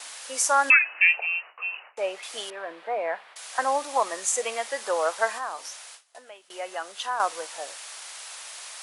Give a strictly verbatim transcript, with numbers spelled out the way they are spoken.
He saw nothing save here and there an old woman sitting at the door of her house, and maybe a young child with her.